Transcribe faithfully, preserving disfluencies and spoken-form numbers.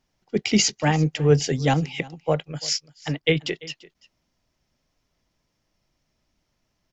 quickly sprang towards a young hippopotamus and ate it.